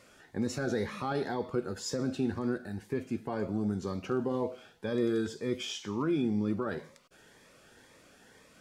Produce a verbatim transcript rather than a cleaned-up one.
And this has a high output of one thousand seven hundred fifty-five lumens on turbo. That is extremely bright.